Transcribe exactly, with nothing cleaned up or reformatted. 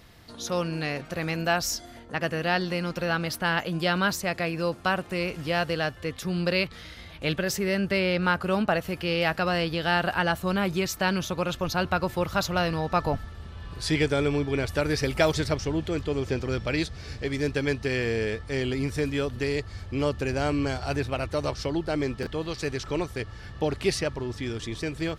Son eh, tremendas. La Catedral de Notre Dame está en llamas, se ha caído parte ya de la techumbre. El presidente Macron parece que acaba de llegar a la zona. Allí está nuestro corresponsal Paco Forjas. Hola de nuevo, Paco. Sí, ¿qué tal? Muy buenas tardes. El caos es absoluto en todo el centro de París. Evidentemente el incendio de Notre Dame ha desbaratado absolutamente todo. Se desconoce por qué se ha producido ese incendio.